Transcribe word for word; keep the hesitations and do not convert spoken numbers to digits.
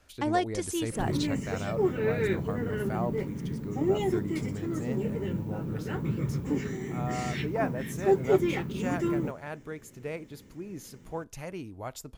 I like to, to see say, such. Check that out. Otherwise, no harm, no foul. Please just go to about thirty-two minutes in, and you won't miss a beat. Uh, but yeah, that's it. Enough chit chat. Got no ad breaks today. Just please support Teddy. Watch the